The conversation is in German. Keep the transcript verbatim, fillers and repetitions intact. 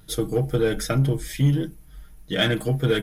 zur Gruppe der Xanthophyll, die eine Gruppe der